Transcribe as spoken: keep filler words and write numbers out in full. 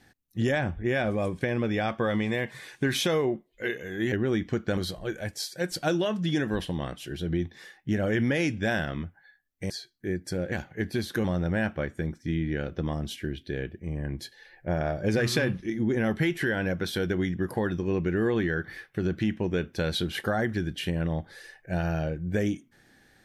Yeah, yeah, uh, Phantom of the Opera. I mean, they're they're so. Uh, I really put them as. It's it's. I love the Universal monsters. I mean, you know, it made them. And it uh, yeah, it just goes on the map. I think the uh, the monsters did, and uh, as I said in our Patreon episode that we recorded a little bit earlier, for the people that uh, subscribe to the channel, uh, they.